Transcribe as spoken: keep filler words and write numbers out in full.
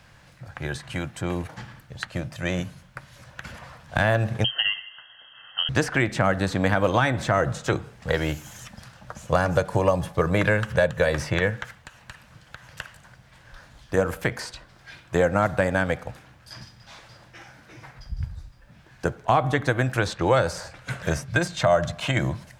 Here's Q two, here's Q three. And in discrete charges, you may have a line charge too. Maybe lambda coulombs per meter, that guy's here. They are fixed. They are not dynamical. The object of interest to us is this charge Q